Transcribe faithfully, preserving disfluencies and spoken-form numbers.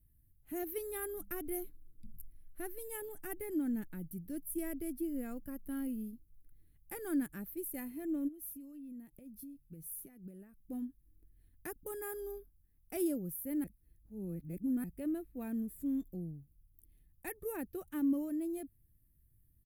Xevinyanu aɖe. Xevinyanu aɖe nɔna adidoti aɖe dzi ɣeawo katã ɣi. Enɔna afisia henɔ nu siwo yina edzi gbe sia gbe la kpɔm. Ekpɔna nu eye wòsena gake meƒoa nu fũu o. Eɖoa to amewo nenye